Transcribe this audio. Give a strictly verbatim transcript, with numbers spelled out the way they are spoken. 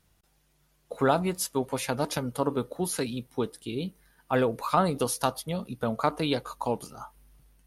"Kulawiec był posiadaczem torby kusej i płytkiej, ale upchanej dostatnio i pękatej jak kobza."